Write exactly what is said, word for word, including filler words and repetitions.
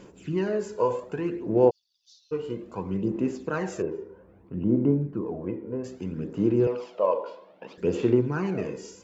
Fears of trade wars also hit commodities prices, leading to a weakness in material stocks, especially miners.